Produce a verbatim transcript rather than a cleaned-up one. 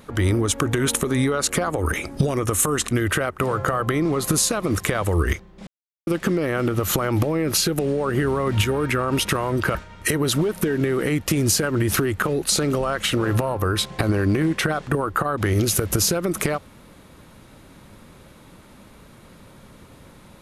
Carbine was produced for the U S Cavalry. One of the first new trapdoor carbine was the seventh Cavalry, under the command of the flamboyant Civil War hero George Armstrong Custer. It was with their new eighteen seventy-three Colt single-action revolvers and their new trapdoor carbines that the seventh Cavalry